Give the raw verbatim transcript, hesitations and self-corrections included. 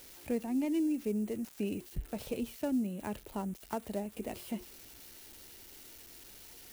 Roedd angen i ni fynd yn syth, felly aethon ni a'r plant adre gyda'r llyth.